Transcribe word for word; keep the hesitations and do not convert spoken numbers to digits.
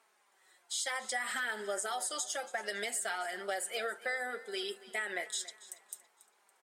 Shah Jahan was also struck by the missile and was irreparably damaged.